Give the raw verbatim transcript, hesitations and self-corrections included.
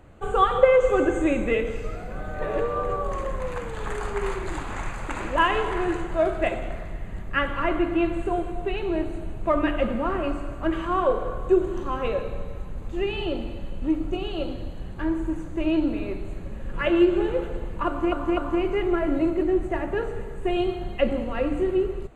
Sandesh for the sweet dish. Life was perfect, and I became so famous for my advice on how to hire, train, retain, and sustain maids. I even update, updated my LinkedIn status saying advisory